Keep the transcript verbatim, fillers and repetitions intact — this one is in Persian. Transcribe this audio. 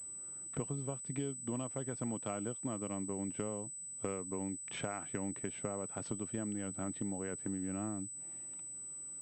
به خصوص وقتی که دو نفر که اصلا متعلق ندارن به اونجا، به اون شهر یا اون کشور و تصادفی هم دیگه همچین موقعیتی میبینن،